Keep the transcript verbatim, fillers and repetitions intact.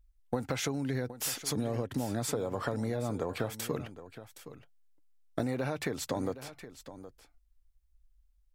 Och en personlighet som jag har hört många säga var charmerande och kraftfull. Men i det här tillståndet